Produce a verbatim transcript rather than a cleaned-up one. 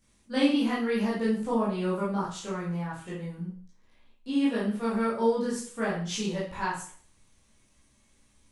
Lady Henry had been thorny over much during the afternoon. Even for her oldest friend she had passed